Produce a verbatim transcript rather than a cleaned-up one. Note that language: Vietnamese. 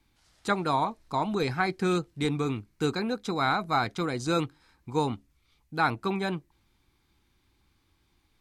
Trong đó có mười hai thư điền mừng từ các nước châu Á và châu Đại Dương gồm Đảng Công nhân,